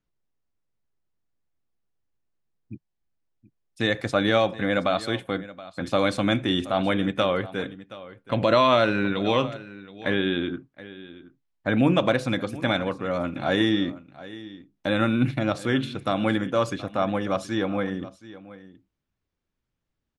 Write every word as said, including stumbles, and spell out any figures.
Sí, es que salió primero para Switch, fue pensado con eso en mente y estaba muy limitado, ¿viste? Comparado al World, el, el mundo parece un ecosistema en el World, pero ahí en, un- en la Switch estaba muy limitado y ya estaba muy vacío, muy...